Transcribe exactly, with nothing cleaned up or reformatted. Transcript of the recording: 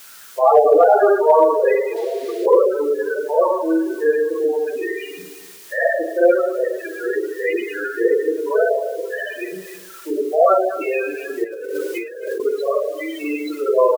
By the latter part of April, the work was in a positive physical condition. At the seventh entry, Major David Brown commanding, was marched in together again with some unique to the law